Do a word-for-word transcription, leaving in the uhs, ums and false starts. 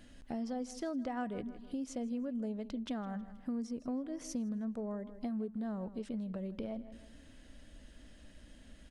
As I still doubted, he said he would leave it to John, who was the oldest seaman aboard and would know if anybody did.